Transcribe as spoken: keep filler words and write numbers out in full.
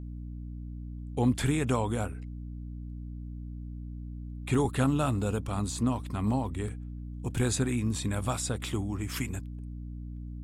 Om tre dagar. Kråkan landade på hans nakna mage och pressade in sina vassa klor i skinnet.